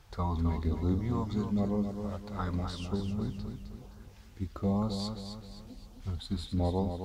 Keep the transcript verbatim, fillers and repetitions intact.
told me the review of this model that I must solve it because this model